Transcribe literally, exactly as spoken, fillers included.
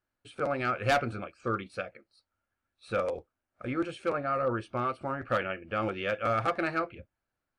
Just filling out. It happens in like thirty seconds. So uh, you were just filling out our response form. You're probably not even done with it yet. Uh, how can I help you?